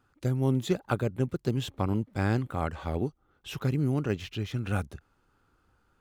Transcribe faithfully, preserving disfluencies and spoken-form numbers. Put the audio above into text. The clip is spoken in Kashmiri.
تٔمۍ ووٚن ز اگر نہٕ بہٕ تٔمس پنن پین کارڈ ہاوٕ، سُہ کرِ میون رجسٹریشن رد۔